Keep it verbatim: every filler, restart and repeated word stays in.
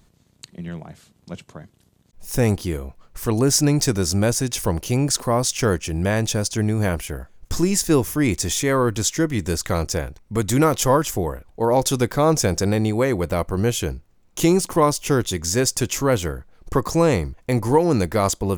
in your life. Let's pray. Thank you for listening to this message from King's Cross Church in Manchester, New Hampshire. Please feel free to share or distribute this content, but do not charge for it or alter the content in any way without permission. King's Cross Church exists to treasure, proclaim, and grow in the gospel of